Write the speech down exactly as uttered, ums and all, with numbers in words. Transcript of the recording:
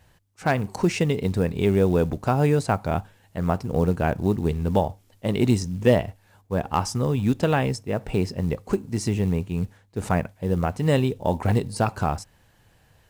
try and cushion it into an area where Bukayo Saka and Martin Odegaard would win the ball. And it is there where Arsenal utilised their pace and their quick decision-making to find either Martinelli or Granit Xhaka.